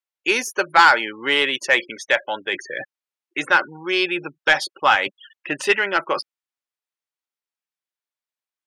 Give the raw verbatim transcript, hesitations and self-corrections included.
is the value really taking Stefon Diggs here? Is that really the best play, considering I've got